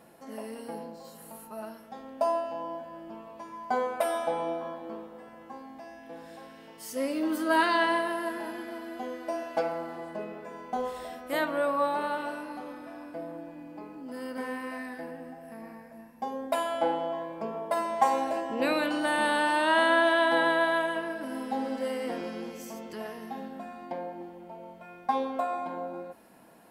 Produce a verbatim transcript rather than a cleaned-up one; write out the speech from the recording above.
this far. Seems like everyone that I knew and loved is dead.